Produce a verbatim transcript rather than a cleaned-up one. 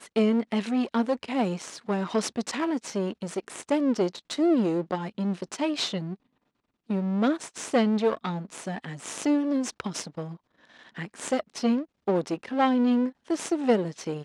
in every other case where hospitality is extended to you by invitation, you must send your answer as soon as possible, accepting or declining the civility.